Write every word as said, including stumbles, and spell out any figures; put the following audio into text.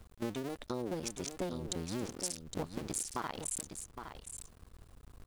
We do not always disdain to use what we despise.